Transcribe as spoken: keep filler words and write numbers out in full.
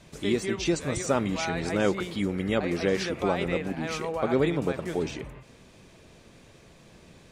Если честно, сам еще не знаю, какие у меня ближайшие планы на будущее. Поговорим об этом позже.